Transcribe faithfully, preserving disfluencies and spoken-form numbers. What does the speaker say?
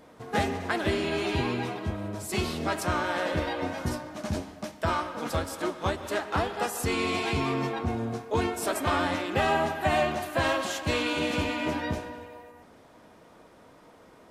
Wenn ein Reh sich mal zeigt, darum sollst du heute all das sehen und sollst meine